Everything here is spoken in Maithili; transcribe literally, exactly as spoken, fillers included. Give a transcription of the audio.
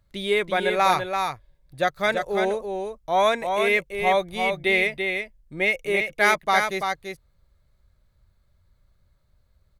टीए बनलाह जखन ओ ऑन ए फॉगी डे मे एकटा पाकिस्तानी